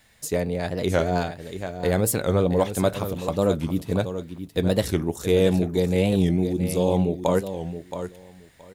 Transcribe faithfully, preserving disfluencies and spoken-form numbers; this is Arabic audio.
يعني هلاقيها يعني مثلا انا لما رحت متحف الحضاره الجديد هنا، مداخل رخام وجناين ونظام وبارك